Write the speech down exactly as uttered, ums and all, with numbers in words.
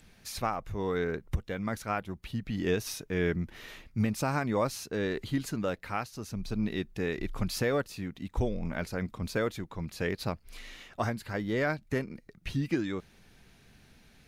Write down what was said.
svar på, øh, på Danmarks Radio P B S. Øh, men så har han jo også øh, hele tiden været castet som sådan et, øh, et konservativt ikon, altså en konservativ kommentator. Og hans karriere, den peakede jo